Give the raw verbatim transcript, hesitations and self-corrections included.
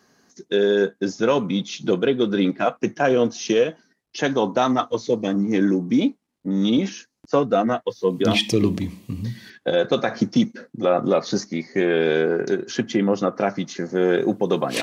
y, zrobić dobrego drinka, pytając się, czego dana osoba nie lubi, niż co dana osoba niż to lubi. Mhm. To taki tip dla, dla wszystkich. Szybciej można trafić w upodobania.